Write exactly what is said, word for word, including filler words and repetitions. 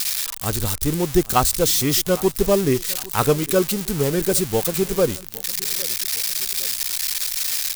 আজ রাতের মধ্যে কাজটা শেষ না করতে পারলে আগামীকাল কিন্তু ম্যামের কাছে বকা খেতে পারি।